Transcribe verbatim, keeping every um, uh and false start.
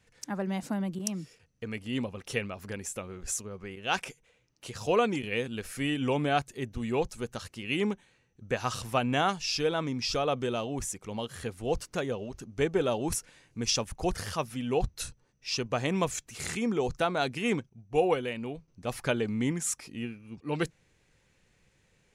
אבל מאיפה הם מגיעים? הם מגיעים, אבל כן, מאפגניסטן ובסוריה ועיראק. ככל הנראה, לפי לא מעט עדויות ותחקירים, בהכוונה של הממשל הבלרוסי. כלומר, חברות תיירות בבלרוס משווקות חבילות שבהן מבטיחים לאותם מהגרים, בואו אלינו, דווקא למינסק, עיר לא מת...